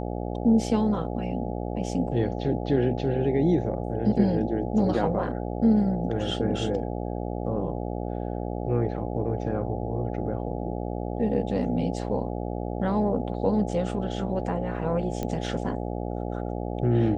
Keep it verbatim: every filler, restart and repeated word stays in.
通宵呢，哎呀，太辛苦了。哎呀，就就是就是这个意思吧，反正就是就是增加班。嗯，对对对，嗯，弄一场活动前前后后准备好多。对对对，没错。然后活动结束了之后，大家还要一起再吃饭。嗯。